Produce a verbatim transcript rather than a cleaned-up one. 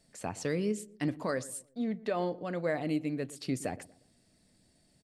accessories. And of course, you don't want to wear anything that's too sexy.